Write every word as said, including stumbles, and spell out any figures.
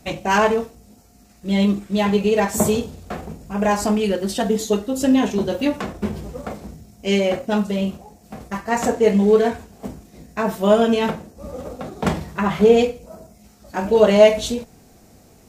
comentário. Minha, minha amiga Iraci. Um abraço, amiga. Deus te abençoe. Tudo você me ajuda, viu? É, também a Cássia Ternura, a Vânia, a Rê, a Gorete,